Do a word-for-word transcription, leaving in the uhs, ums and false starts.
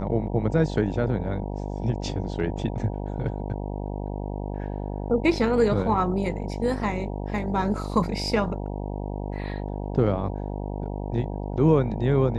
我我们在水底下就很像潜水艇。我可以想到那个画面诶，其实还还蛮好笑的。对啊，你如果你如果你